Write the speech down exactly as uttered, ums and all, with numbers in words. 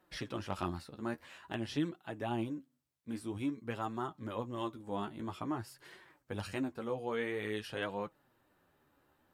השלטון של החמאס. זאת אומרת, אנשים עדיין מזוהים ברמה מאוד מאוד גבוהה עם החמאס, ולכן אתה לא רואה שיירות